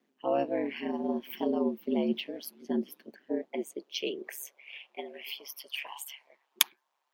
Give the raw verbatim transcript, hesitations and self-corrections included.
However, her fellow villagers misunderstood her as a jinx and refused to trust her.